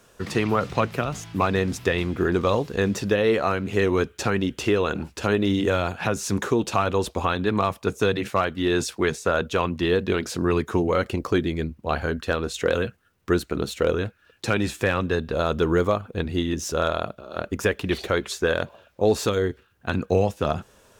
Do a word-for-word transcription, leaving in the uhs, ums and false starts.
Teamwork Podcast. My name's Dane Grunewald, and today I'm here with Tony Thielen. Tony uh, has some cool titles behind him after thirty-five years with uh, John Deere, doing some really cool work, including in my hometown, Australia, Brisbane, Australia. Tony's founded uh, The River, and he's uh, executive coach there. Also an author.